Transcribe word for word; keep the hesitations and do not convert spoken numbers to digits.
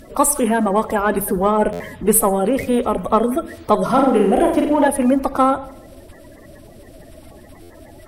قصفها مواقع للثوار بصواريخ أرض أرض تظهر للمرة الأولى في المنطقة